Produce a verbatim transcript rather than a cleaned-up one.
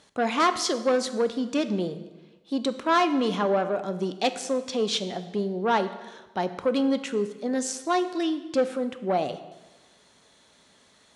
Perhaps it was what he did mean. He deprived me, however, of the exultation of being right by putting the truth in a slightly different way.